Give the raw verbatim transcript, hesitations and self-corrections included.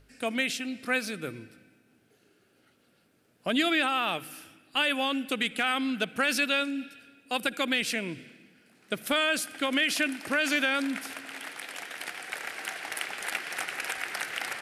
Commission President. On your behalf, I want to become the President of the Commission, the first Commission President